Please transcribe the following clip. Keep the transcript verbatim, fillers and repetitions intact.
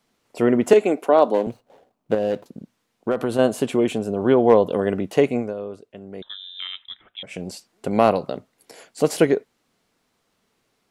So we're going to be taking problems that represent situations in the real world, and we're going to be taking those and making questions to model them. So let's look at